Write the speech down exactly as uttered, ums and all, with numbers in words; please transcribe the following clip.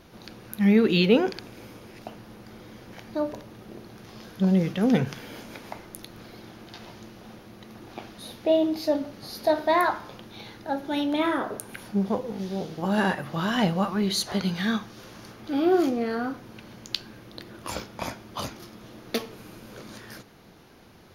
Are you eating? Nope. What are you doing? Spitting some stuff out of my mouth. What? Why? Why? What were you spitting out? I don't know.